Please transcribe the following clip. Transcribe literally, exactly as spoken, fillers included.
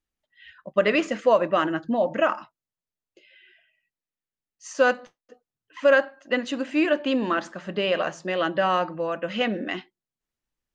Och på det viset får vi barnen att må bra. Så att för att den tjugofyra timmar ska fördelas mellan dagvård och hemmet